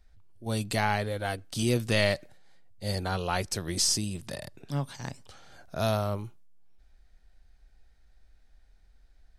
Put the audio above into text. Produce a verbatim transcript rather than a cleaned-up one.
way guy that I give that and I like to receive that. Okay. Um,